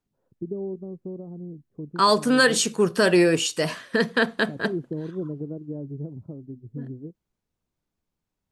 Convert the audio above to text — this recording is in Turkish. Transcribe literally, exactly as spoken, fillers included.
Bir de oradan sonra hani çocuk Altınlar sahibi. işi kurtarıyor işte. Ya tabii işte orada da ne kadar geldiğine bağlı dediğim gibi.